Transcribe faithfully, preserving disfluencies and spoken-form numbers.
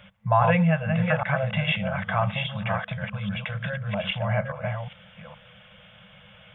Modding has a different connotation on consoles which are typically restricted much more heavily.